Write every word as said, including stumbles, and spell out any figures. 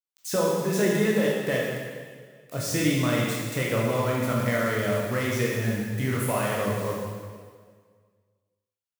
So this idea that, that a city might take a low-income area, raise it, and then beautify it or, or